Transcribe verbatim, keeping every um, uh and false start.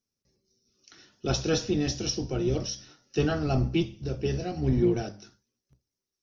Les tres finestres superiors tenen l'ampit de pedra motllurat.